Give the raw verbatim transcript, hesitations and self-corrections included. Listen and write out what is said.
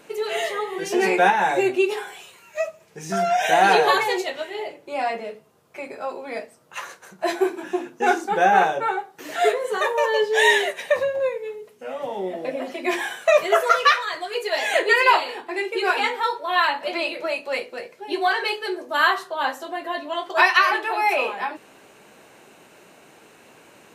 This is bad. Cookie guy. This is bad. Did you pass the chip of it? Yeah, I did. Cookie. Oh, yes. This is bad. No. Okay, keep going. It is only come on. Let me do it. Let me no, do no, it. I'm gonna keep you going. You can't help laugh. Blake, Blake, Blake, Blake. You want to make them lash blast. Oh my god, you want to put like I, I don't worry. I'm